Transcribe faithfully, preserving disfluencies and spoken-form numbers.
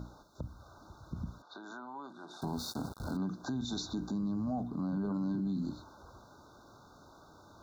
Ты же выкосился. Электрически ты не мог, наверное, видеть.